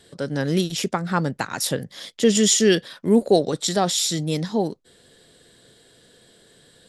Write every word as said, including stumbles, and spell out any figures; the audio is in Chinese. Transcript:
的能力去帮他们达成。这就是如果我知道十年后